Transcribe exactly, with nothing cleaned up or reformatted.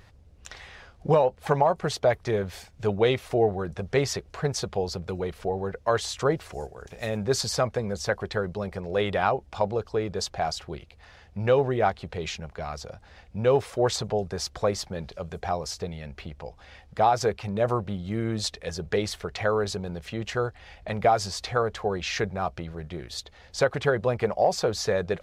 Well, from our perspective, the way forward, the basic principles of the way forward are straightforward. And this is something that Secretary Blinken laid out publicly this past week. No reoccupation of Gaza, no forcible displacement of the Palestinian people. Gaza can never be used as a base for terrorism in the future, and Gaza's territory should not be reduced. Secretary Blinken also said that